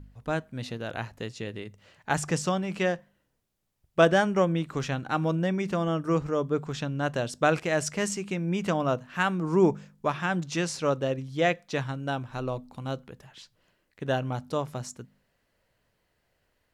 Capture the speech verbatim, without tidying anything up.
صحبت میشه در عهد جدید از کسانی که بدن را میکشند اما نمیتوانند روح را بکشند. نترس، بلکه از کسی که میتواند هم روح و هم جسم را در یک جهنم هلاک کند بترس. که در متی فصل